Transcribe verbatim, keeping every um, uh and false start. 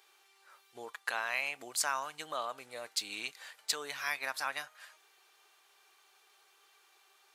một cái bốn sao ấy, nhưng mà mình chỉ chơi hai cái năm sao nhá.